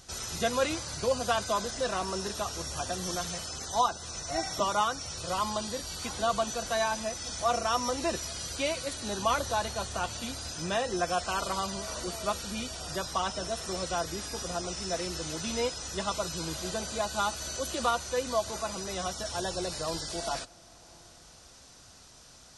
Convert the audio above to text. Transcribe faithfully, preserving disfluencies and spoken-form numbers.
जनवरी दो हज़ार चौबीस में राम मंदिर का उद्घाटन होना है और इस दौरान राम मंदिर कितना बनकर तैयार है और राम मंदिर के इस निर्माण कार्य का साक्षी मैं लगातार रहा हूं। उस वक्त भी जब पाँच अगस्त दो हज़ार बीस को प्रधानमंत्री नरेंद्र मोदी ने यहां पर भूमि पूजन किया था, उसके बाद कई मौकों पर हमने यहां से अलग अलग ग्राउंड रिपोर्ट